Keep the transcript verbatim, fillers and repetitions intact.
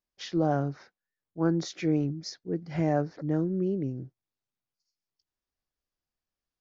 love, one's dreams would have no meaning.